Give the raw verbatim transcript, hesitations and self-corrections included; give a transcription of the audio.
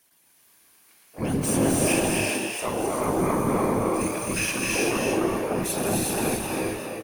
When fish from the ocean